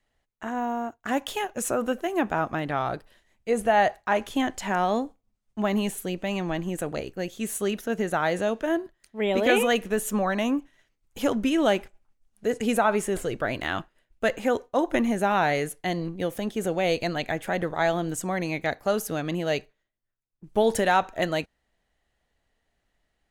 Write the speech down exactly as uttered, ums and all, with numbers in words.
Uh, I can't. So the thing about my dog is that I can't tell when he's sleeping and when he's awake. Like, he sleeps with his eyes open. Really? Because, like, this morning, he'll be like, this, he's obviously asleep right now, but he'll open his eyes and you'll think he's awake. And, like, I tried to rile him this morning. I got close to him and he, like, bolted up and, like,